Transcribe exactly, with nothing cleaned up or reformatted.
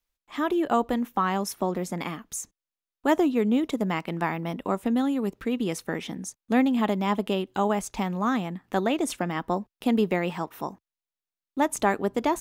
How do you open files, folders, and apps? Whether you're new to the Mac environment or familiar with previous versions, learning how to navigate O S ten Lion, the latest from Apple, can be very helpful. Let's start with the desktop.